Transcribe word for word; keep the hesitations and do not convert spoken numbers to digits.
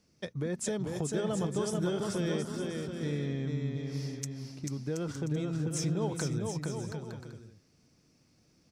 בעצם חודר למטוס דרך, כאילו דרך מין צינור כזה.